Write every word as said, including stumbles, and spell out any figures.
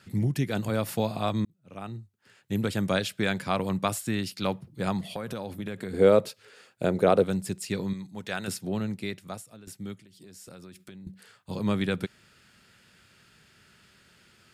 mutig an euer Vorhaben ran. Nehmt euch ein Beispiel an Caro und Basti. Ich glaube, wir haben heute auch wieder gehört, ähm, gerade wenn es jetzt hier um modernes Wohnen geht, was alles möglich ist. Also ich bin auch immer wieder be-